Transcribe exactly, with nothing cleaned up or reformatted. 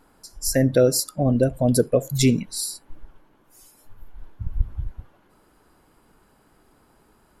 centers on the concept of genius.